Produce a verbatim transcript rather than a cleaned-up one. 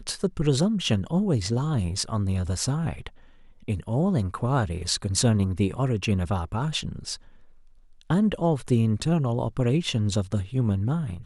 the presumption always lies on the other side, in all inquiries concerning the origin of our passions, and of the internal operations of the human mind.